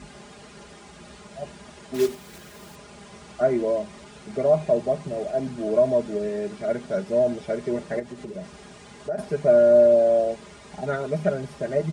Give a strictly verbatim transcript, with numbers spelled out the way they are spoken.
ايوه، جراحه وبطنه وقلب ورمد ومش عارف عظام مش عارف ايه والحاجات دي كلها. بس ف انا مثلا السنه دي